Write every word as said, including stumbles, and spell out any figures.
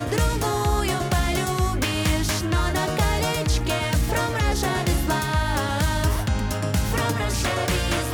Другую полюбишь, но на колечке From Russia with love, From Russia with